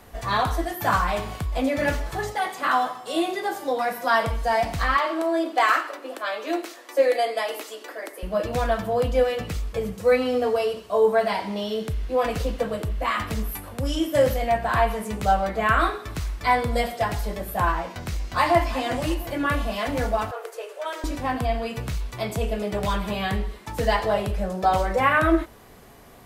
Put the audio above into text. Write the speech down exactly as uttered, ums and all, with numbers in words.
out to the side, and you're gonna push that towel into the floor, slide it diagonally back behind you, so you're in a nice deep curtsy. What you wanna avoid doing is bringing the weight over that knee. You wanna keep the weight back and squeeze those inner thighs as you lower down and lift up to the side. I have hand weights in my hand. You're welcome to take one two pound hand weight and take them into one hand, so that way you can lower down